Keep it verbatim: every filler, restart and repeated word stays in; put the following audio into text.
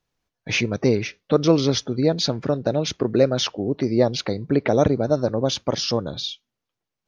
Així mateix, tots els estudiants s'enfronten als problemes quotidians que implica l'arribada de noves persones.